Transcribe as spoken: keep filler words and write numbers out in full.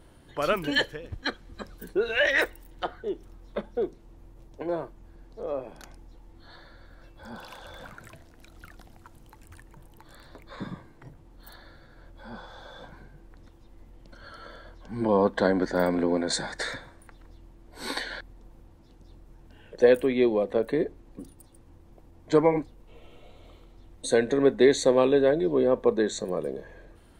परम नहीं थे। बहुत टाइम बिताया हम लोगों ने साथ। तय तो ये हुआ था कि जब हम सेंटर में देश संभालने जाएंगे वो यहाँ प्रदेश संभालेंगे।